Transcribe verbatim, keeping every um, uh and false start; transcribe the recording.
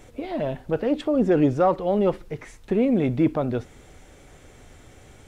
Yeah, but H four is a result only of extremely deep understanding.